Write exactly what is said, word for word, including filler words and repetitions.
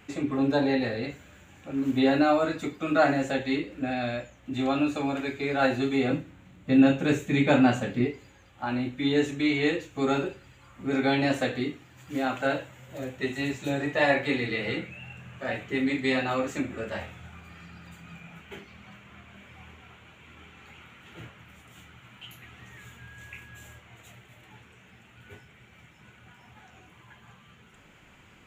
शिंपडून झालेले आहे, पण बियाणावर चिकटून राहण्यासाठी जीवाणू संवर्धके रायझोबियम हे नत्र स्थिरीकरणासाठी आणि पी एस बी हे स्फुरद विरघळण्यासाठी मी आता त्याची स्लरी तयार केलेली आहे काय ते मी बियाणावर शिंपडत आहे.